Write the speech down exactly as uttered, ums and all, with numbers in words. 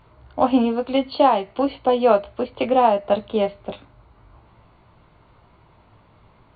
Ой, не выключай, пусть поет, пусть играет оркестр.